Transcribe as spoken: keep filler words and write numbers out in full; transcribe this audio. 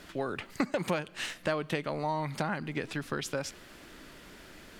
word. But that would take a long time to get through First Thessalonians.